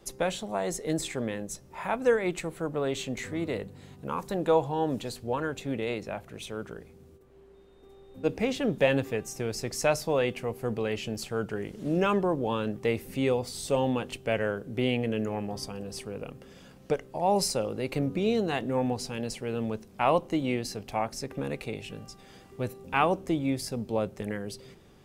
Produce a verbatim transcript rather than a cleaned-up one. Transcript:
Specialized instruments have their atrial fibrillation treated and often go home just one or two days after surgery. The patient benefits to a successful atrial fibrillation surgery. Number one, they feel so much better being in a normal sinus rhythm. But also, they can be in that normal sinus rhythm without the use of toxic medications, without the use of blood thinners,